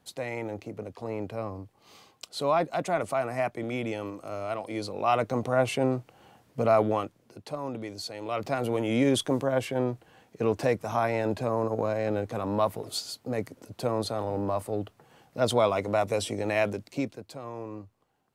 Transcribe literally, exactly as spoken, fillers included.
stain and keeping a clean tone. So I, I try to find a happy medium. Uh, I don't use a lot of compression, but I want the tone to be the same. A lot of times when you use compression, it'll take the high-end tone away and it kind of muffles, make the tone sound a little muffled. That's what I like about this. You can add the, keep the tone